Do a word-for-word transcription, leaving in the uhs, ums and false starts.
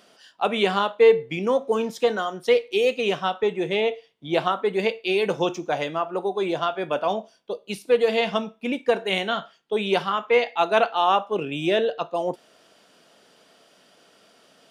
अब यहाँ पे बिनो कॉइन्स के नाम से एक यहाँ पे जो है यहाँ पे जो है ऐड हो चुका है। मैं आप लोगों को यहाँ पे बताऊं तो इस पे जो है हम क्लिक करते हैं ना, तो यहाँ पे अगर आप रियल अकाउंट